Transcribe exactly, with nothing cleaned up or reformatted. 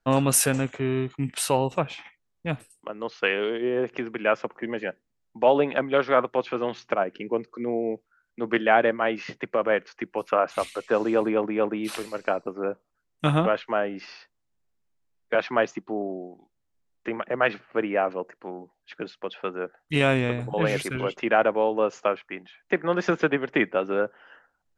Não é uma cena que, que muito pessoal faz. Yeah. Mano, não sei, eu quis bilhar só porque imagina, bowling, a melhor jogada podes fazer um strike, enquanto que no, no bilhar é mais tipo aberto, tipo, podes lá, sabe, bater ali, ali, ali, ali e depois marcar, estás a ver? Eu Aham. acho mais, eu acho mais tipo, tem, é mais variável, tipo, as coisas que podes fazer. Yeah, yeah, Enquanto o yeah. É bowling é justo, é tipo, justo. atirar a bola, se dá os pinos. Tipo, não deixa de ser divertido, estás a ver?